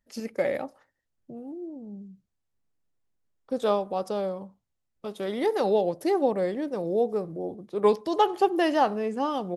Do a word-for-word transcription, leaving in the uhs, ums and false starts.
주실 거예요? 음, 그죠, 맞아요. 맞아요. 일 년에 오억 어떻게 벌어요? 일 년에 오억은 뭐, 로또 당첨되지 않는 이상, 뭐,